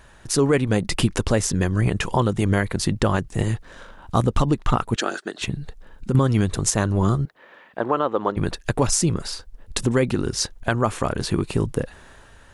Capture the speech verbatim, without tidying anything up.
It's already made to keep the place in memory and to honour the Americans who died there are the public park which I have mentioned, the monument on San Juan, and one other monument at Guasimas, to the regulars and Rough Riders who were killed there.